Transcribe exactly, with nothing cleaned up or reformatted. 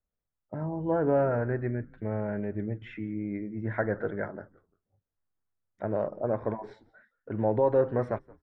اه والله بقى، ندمت ما ندمتش، دي, دي حاجة ترجع لها. انا انا خلاص، الموضوع ده اتمسح